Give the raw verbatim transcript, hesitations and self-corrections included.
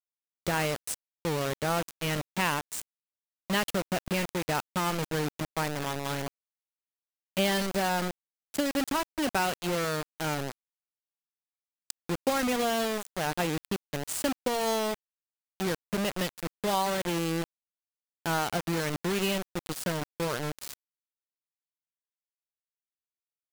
diets for dogs and cats. natural pet pantry dot com is where you can find them online. And um, so we've been talking about your, um, your formulas, uh, how you keep them simple, your commitment to quality uh, of your ingredients, which is so important.